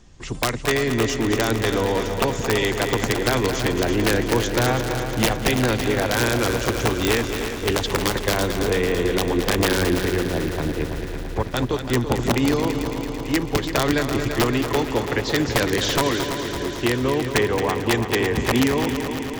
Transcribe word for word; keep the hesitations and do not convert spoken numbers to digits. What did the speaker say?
Por su parte, no subirán de los doce a catorce grados en la línea de costa y apenas llegarán a los ocho o diez en las comarcas de la montaña interior de Alicante. Por tanto, tiempo frío, tiempo estable anticiclónico con presencia de sol en el cielo, pero ambiente frío,